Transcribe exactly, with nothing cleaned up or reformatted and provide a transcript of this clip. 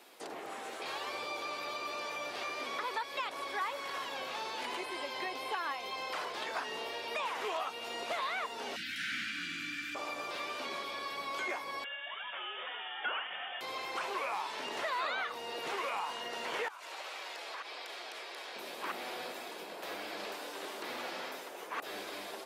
I'm up next, right? This is a good sign.